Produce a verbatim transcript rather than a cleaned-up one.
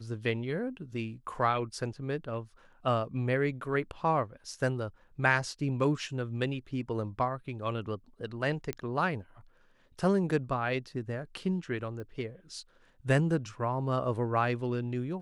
the vineyard, the crowd sentiment of a merry grape harvest, and the massed emotion of many people embarking on an Atlantic liner, telling goodbye to their kindred on the piers, then the drama of arrival in New York,